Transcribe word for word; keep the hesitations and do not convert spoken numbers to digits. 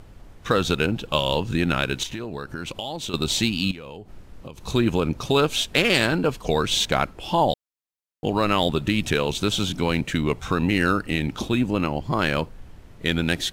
president of the United Steelworkers, also the C E O of Cleveland Cliffs, and, of course, Scott Paul. We'll run all the details. This is going to uh, premiere in Cleveland, Ohio in the next